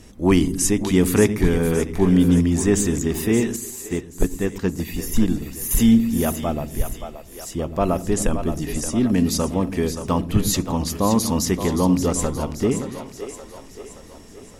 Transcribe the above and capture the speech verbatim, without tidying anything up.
Oui, ce qui est vrai que pour minimiser ces effets, c'est peut-être difficile s'il n'y a pas la paix. S'il n'y a pas la paix, c'est un peu difficile, mais nous savons que dans toutes circonstances, on sait que l'homme doit s'adapter.